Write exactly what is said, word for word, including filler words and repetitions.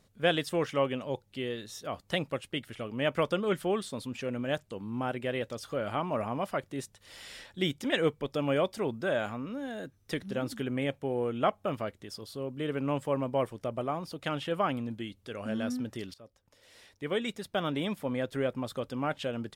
Väldigt svårslagen och ja, tänkbart spikförslag. Men jag pratade med Ulf Olsson som kör nummer ett då, Margaretas Sjöhammar. Och han var faktiskt lite mer uppåt än vad jag trodde. Han eh, tyckte mm. den skulle med på lappen faktiskt. Och så blir det väl någon form av barfotabalans och kanske vagnbyte då, har jag mm. läst mig till. Så att det var ju lite spännande info, men jag tror att man ska till match är en betydligt